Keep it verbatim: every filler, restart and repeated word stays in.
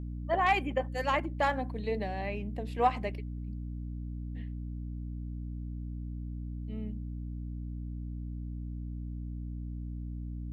ده العادي، ده بتاع- العادي بتاعنا كلنا يعني، انت مش لوحدك انت دي. مم.